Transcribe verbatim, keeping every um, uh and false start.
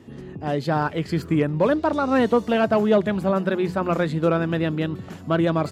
eh, ja existien. Volem parlar de tot plegat avui al temps de l'entrevista amb la regidora de Medi Ambient, Maria Marçal.